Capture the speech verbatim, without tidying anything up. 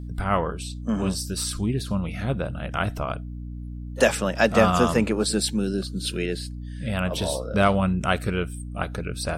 the Powers, mm-hmm. was the sweetest one we had that night, I thought. Definitely. I definitely um, think it was the smoothest and sweetest. And I just, that. that one, I could have, I could have sat